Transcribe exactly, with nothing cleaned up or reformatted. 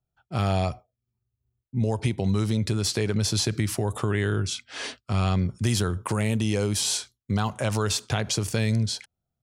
uh, more people moving to the state of Mississippi for careers. Um, these are grandiose Mount Everest types of things.